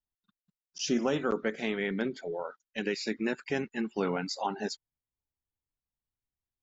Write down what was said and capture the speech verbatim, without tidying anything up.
She later became a mentor and a significant influence on his.